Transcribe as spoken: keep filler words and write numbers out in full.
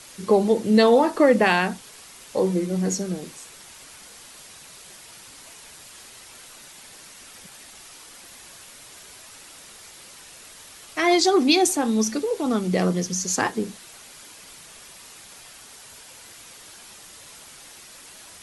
Como não acordar ouvindo Racionais. Ah, eu já ouvi essa música. Como que é o nome dela mesmo, você sabe?